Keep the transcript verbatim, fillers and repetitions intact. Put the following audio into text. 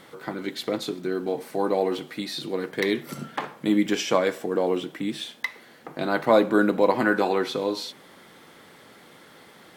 kind of expensive. They're about four dollars a piece is what I paid. Maybe just shy of four dollars a piece. And I probably burned about one hundred dollar cells.